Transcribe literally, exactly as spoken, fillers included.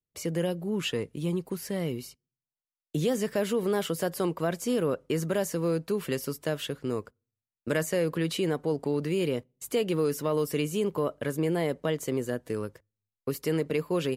«Вседорогуша, я не кусаюсь». Я захожу в нашу с отцом квартиру и сбрасываю туфли с уставших ног. Бросаю ключи на полку у двери, стягиваю с волос резинку, разминая пальцами затылок. У стены прихожей